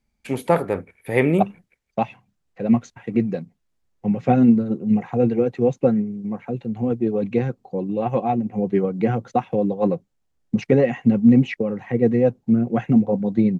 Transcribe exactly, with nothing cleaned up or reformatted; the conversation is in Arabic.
مش مستخدم، صح. فاهمني؟ صح، كلامك صح جدا. هما فعلا المرحلة دلوقتي واصلة لمرحلة إن هو بيوجهك، والله أعلم هو بيوجهك صح ولا غلط. المشكلة إحنا بنمشي ورا الحاجة ديت ما- وإحنا مغمضين.